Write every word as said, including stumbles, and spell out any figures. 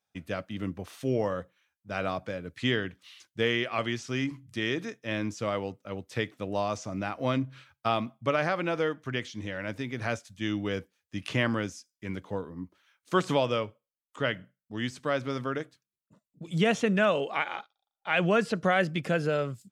Depp even before that op-ed appeared. They obviously did, and so I will I will take the loss on that one. Um, but I have another prediction here, and I think it has to do with the cameras in the courtroom. First of all, though, Craig, were you surprised by the verdict? Yes and no. I I was surprised because of